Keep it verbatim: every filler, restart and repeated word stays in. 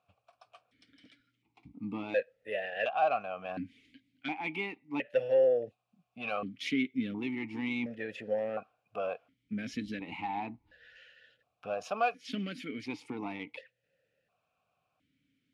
But yeah, I don't know, man. I, I get like the whole, you know, cheat, you know, live your dream, do what you want, but message that it had. But so much, so much of it was just for like